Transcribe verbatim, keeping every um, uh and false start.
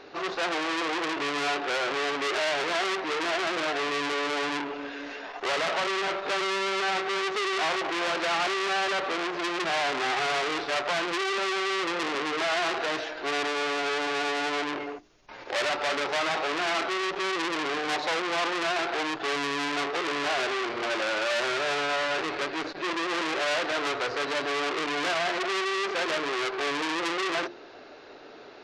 بما كانوا بآياتنا يظلمون ولقد مكناكم في الأرض وجعلنا لكم فيها معايش قليلا ما تشكرون ولقد خلقناكم ثم صورناكم ثم قلنا للملائكة اسجدوا لآدم فسجدوا إلا إبليس لم يكن